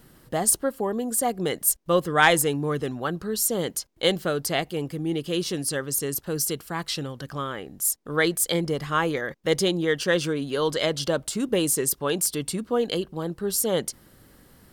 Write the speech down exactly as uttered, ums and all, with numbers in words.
Best performing segments, both rising more than one percent. Infotech and communication services posted fractional declines. Rates ended higher. The ten-year Treasury yield edged up two basis points to two point eight one percent.